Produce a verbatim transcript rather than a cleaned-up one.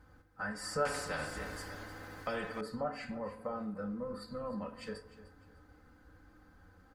I sucked at it, but it was much more fun than most normal chess.